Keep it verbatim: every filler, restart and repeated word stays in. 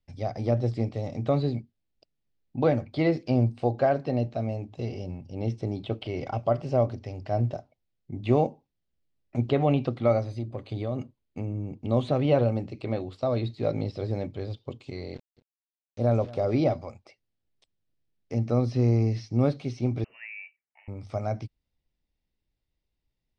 Ya, ya te estoy entendiendo. Entonces, bueno, quieres enfocarte netamente en, en este nicho que aparte es algo que te encanta. Yo, qué bonito que lo hagas así, porque yo mm, no sabía realmente qué me gustaba. Yo estudié administración de empresas porque era lo que había, ponte. Entonces, no es que siempre soy un fanático